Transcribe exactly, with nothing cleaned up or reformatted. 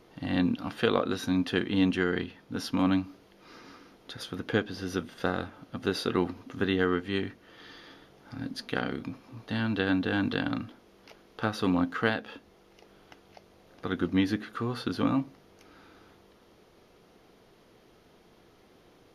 and I feel like listening to Ian Dury this morning, just for the purposes of, uh, of this little video review. Let's go down, down, down, down, past all my crap. A lot of good music, of course, as well.